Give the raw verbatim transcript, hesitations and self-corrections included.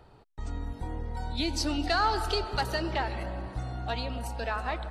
ये झुमका उसकी पसंद का है और ये मुस्कुराहट